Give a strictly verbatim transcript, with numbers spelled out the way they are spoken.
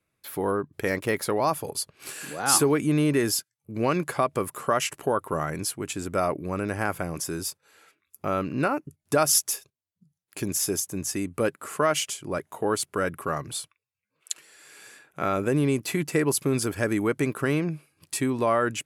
for pancakes or waffles. Wow. So what you need is one cup of crushed pork rinds, which is about one and a half ounces. Um, not dust consistency, but crushed like coarse breadcrumbs. Uh, then you need two tablespoons of heavy whipping cream, two large